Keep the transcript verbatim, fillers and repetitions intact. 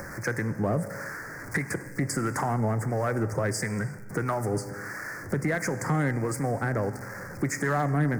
which I didn't love. Picked bits of the timeline from all over the place in the, the novels. But the actual tone was more adult, which there are moments